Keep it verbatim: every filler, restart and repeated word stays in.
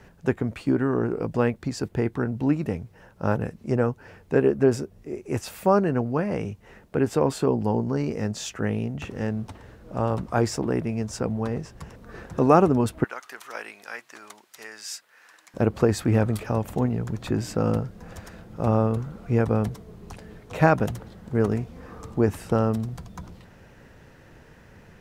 the computer or a blank piece of paper and bleeding on it. You know, that it, there's, it's fun in a way, but it's also lonely and strange and um, isolating in some ways. A lot of the most productive writing I do is at a place we have in California, which is, uh, uh, we have a cabin, really, with um,